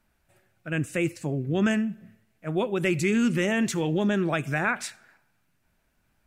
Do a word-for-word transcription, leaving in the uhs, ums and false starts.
an unfaithful woman. And what would they do then to a woman like that?